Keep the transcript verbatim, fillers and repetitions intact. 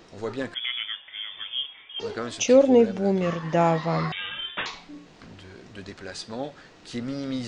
On voit bien que... On a quand même ce Черный бумер, Дава. De, de déplacement qui est minimisé.